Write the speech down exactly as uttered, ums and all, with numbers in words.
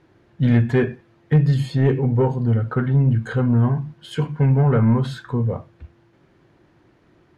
Il était édifié au bord de la colline du Kremlin surplombant la Moskova.